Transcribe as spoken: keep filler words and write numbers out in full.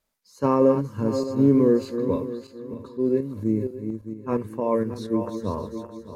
Salem has numerous clubs, including the Fanfare and Zouk Salem.